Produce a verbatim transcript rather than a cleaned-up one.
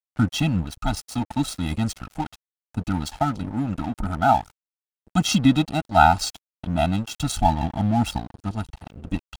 Her chin was pressed so closely against her foot that there was hardly room to open her mouth, but she did it at last, and managed to swallow a morsel of the left-hand bit.